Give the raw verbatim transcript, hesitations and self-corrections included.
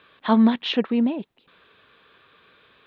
How much should we make?"